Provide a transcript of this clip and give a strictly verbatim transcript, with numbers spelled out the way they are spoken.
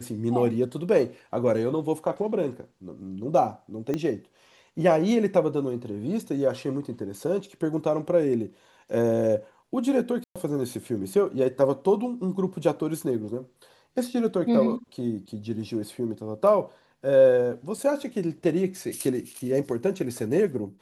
assim, minoria, é. tudo bem. Agora, eu não vou ficar com a branca. Não, não dá, não tem jeito. E aí ele estava dando uma entrevista e achei muito interessante que perguntaram para ele, é, o diretor que está fazendo esse filme seu, e aí tava todo um, um grupo de atores negros, né? Esse diretor que, uhum. tava, que, que dirigiu esse filme, tal, tal, tal, é, você acha que ele teria que ser, que, ele, que é importante ele ser negro?